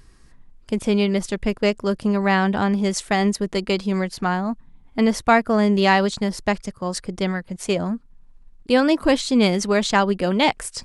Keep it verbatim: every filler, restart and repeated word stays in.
continued Mister Pickwick, looking around on his friends with a good-humored smile, and a sparkle in the eye which no spectacles could dim or conceal. "The only question is, where shall we go next?